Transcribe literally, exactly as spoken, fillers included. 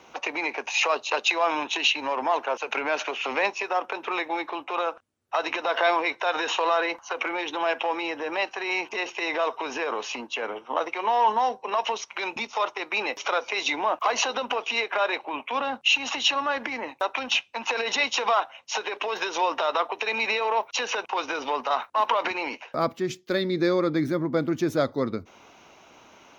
Foarte bine că acei oameni muncesc și normal ca să primească o subvenție, dar pentru legumicultură, adică dacă ai un hectar de solari, să primești numai pe o mie de metri, este egal cu zero, sincer. Adică nu, nu, nu a fost gândit foarte bine, strategic, mă. Hai să dăm pe fiecare cultură și este cel mai bine. Atunci înțelegeai ceva să te poți dezvolta, dar cu trei mii de euro ce să te poți dezvolta? Aproape nimic. Acești trei mii de euro, de exemplu, pentru ce se acordă?